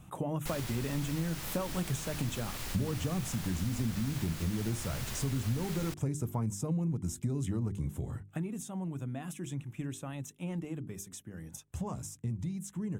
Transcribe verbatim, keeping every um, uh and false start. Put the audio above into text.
Qualified data engineer felt like a second job. More job seekers use Indeed than any other site, so there's no better place to find someone with the skills you're looking for. I needed someone with a master's in computer science and database experience. Plus, Indeed Screener